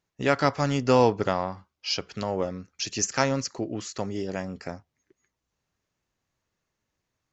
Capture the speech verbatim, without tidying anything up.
„Jaka pani dobra!” — szepnąłem, przyciskając ku ustom jej rękę.